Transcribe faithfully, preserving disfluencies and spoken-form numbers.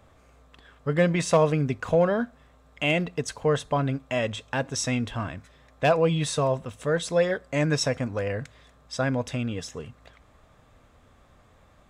We're going to be solving the corner and its corresponding edge at the same time. That way you solve the first layer and the second layer simultaneously.